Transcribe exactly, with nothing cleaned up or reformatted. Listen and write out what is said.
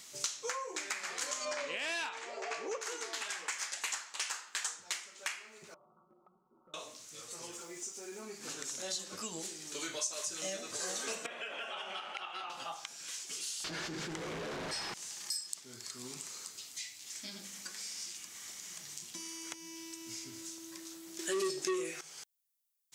Yeah! To je dynamika. Takže cool. To vy basáci nemůžete pochopit. To je cool. I need beer.